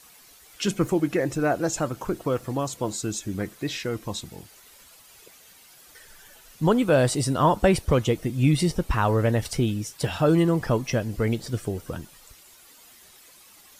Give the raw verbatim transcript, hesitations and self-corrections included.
Just before we get into that, let's have a quick word from our sponsors who make this show possible. Monuverse is an art-based project that uses the power of N F Ts to hone in on culture and bring it to the forefront.